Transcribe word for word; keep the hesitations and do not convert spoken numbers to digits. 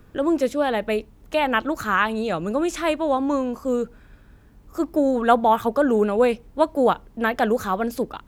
แล้วมึงจะช่วยอะไรไปแก้นัดลูกค้าอย่างงี้เหรอมันก็ไม่ใช่ป่ะวะมึงคือคือกูแล้วบอสเขาก็รู้นะเว้ยว่ากูอ่ะนัดกับลูกค้าวันศุกร์อ่ะ